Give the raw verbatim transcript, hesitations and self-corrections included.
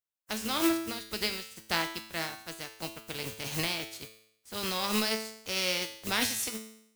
As normas que nós podemos citar aqui para fazer a compra pela internet são normas é, mais de segurança.